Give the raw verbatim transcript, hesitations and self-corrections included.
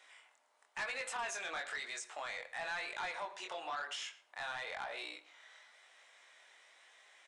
I mean, it ties into my previous point, and I, I hope people march, and I, I